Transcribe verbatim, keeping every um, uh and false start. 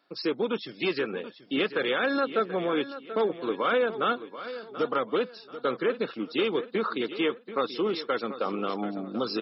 все будуть введены. И это реально, так бы мовить, паўплывае на дабрабыт конкретных людей, вот тых, якія працуюць, скажем, там, на